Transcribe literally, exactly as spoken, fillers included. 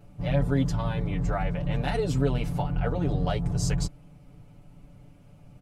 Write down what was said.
every time you drive it. And that is really fun. I really like the six